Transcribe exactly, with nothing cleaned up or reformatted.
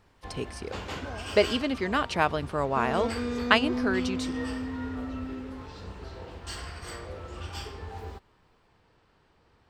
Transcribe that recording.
takes you. But even if you're not traveling for a while, I encourage you to